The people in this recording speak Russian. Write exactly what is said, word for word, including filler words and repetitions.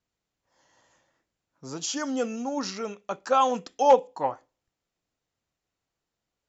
зачем мне нужен аккаунт okko